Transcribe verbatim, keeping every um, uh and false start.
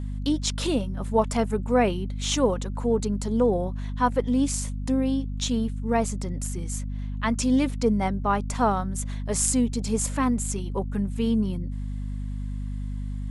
Each king of whatever grade should, according to law, have at least three chief residences, and he lived in them by terms as suited his fancy or convenience.